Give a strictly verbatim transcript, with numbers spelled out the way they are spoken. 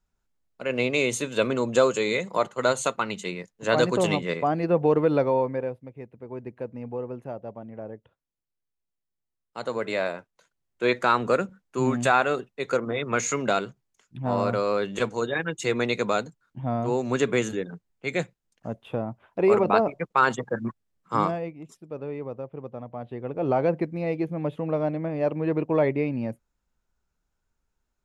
अरे नहीं नहीं, सिर्फ जमीन उपजाऊ चाहिए और थोड़ा सा पानी चाहिए, ज्यादा पानी तो, कुछ हाँ नहीं चाहिए। पानी तो बोरवेल लगा हुआ है मेरे उसमें खेत पे, कोई दिक्कत नहीं है, बोरवेल से आता है पानी डायरेक्ट। हाँ तो बढ़िया है। तो एक काम कर, तू हम्म। चार एकड़ में मशरूम डाल। और हाँ। अ, जब हो जाए ना छह महीने के बाद, हाँ। तो मुझे भेज देना, ठीक है। अच्छा। अरे ये और बता, बाकी के पांच एकड़ में। मैं हाँ। एक एक से बता, ये बता फिर बताना, पाँच एकड़ का लागत कितनी आएगी इसमें मशरूम लगाने में यार, मुझे बिल्कुल आइडिया ही नहीं है।